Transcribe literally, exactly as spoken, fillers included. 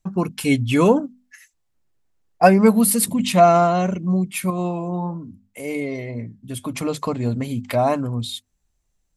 Porque yo, a mí me gusta escuchar mucho, eh, yo escucho los corridos mexicanos,